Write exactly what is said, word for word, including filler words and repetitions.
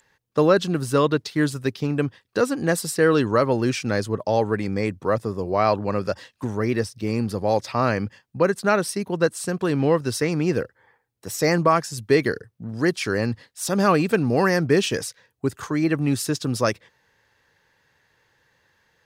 The Legend of Zelda Tears of the Kingdom doesn't necessarily revolutionize what already made Breath of the Wild one of the greatest games of all time, but it's not a sequel that's simply more of the same either. The sandbox is bigger, richer, and somehow even more ambitious, with creative new systems like